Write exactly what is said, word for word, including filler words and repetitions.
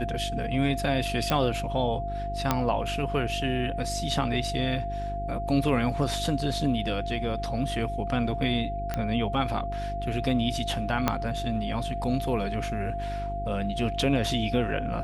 是的，是的，因为在学校的时候，像老师或者是呃系上的一些呃工作人员，或者甚至是你的这个同学伙伴，都会可能有办法，就是跟你一起承担嘛。但是你要去工作了，就是呃你就真的是一个人了。